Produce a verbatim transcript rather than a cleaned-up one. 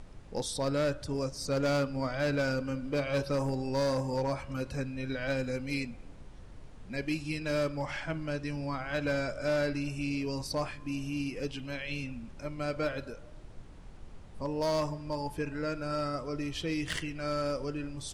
والصلاة والسلام على من بعثه الله رحمة للعالمين نبينا محمد وعلى آله وصحبه أجمعين. أما بعد، اللهم اغفر لنا ولشيخنا وللمسلمين